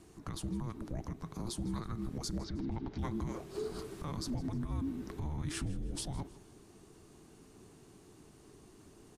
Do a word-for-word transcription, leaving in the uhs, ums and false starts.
kesunat, pula kata uh, sunat dan masing-masing telah bertelaka uh, sebab benda uh, isu sahab